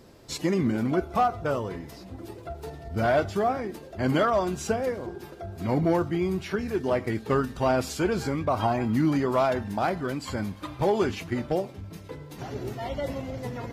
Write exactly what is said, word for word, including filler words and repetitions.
Skinny men with pot bellies. That's right, and they're on sale. No more being treated like a third-class citizen behind newly arrived migrants and Polish people.